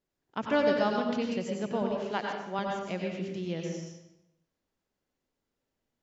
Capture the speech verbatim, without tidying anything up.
After all, the government claims that Singapore only floods once every fifty years.